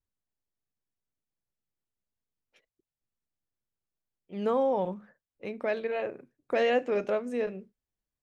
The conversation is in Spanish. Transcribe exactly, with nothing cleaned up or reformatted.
No, ¿en cuál era, cuál era tu otra opción?